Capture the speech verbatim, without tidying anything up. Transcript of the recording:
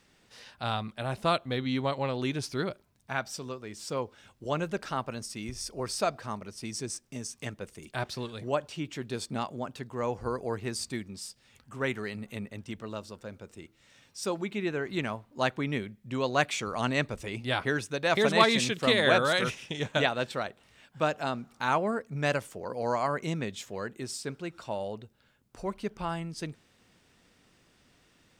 Um, and I thought maybe you might want to lead us through it. Absolutely. So one of the competencies or sub-competencies is, is empathy. Absolutely. What teacher does not want to grow her or his students greater in, in, in deeper levels of empathy? So we could either, you know, like we knew, do a lecture on empathy. Yeah. Here's the definition. Here's why you should from care, Webster. Right? yeah. yeah, that's right. But um, our metaphor or our image for it is simply called porcupines and